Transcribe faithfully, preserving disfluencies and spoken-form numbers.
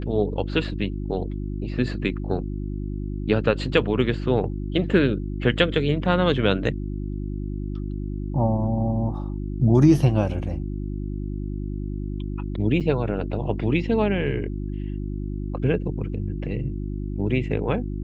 뭐 없을 수도 있고 있을 수도 있고. 야, 나 진짜 모르겠어. 힌트, 결정적인 힌트 하나만 주면 안 돼? 어, 무리 생활을 해. 무리 생활을 한다고? 아, 무리 생활을 그래도 모르겠는데. 무리 생활?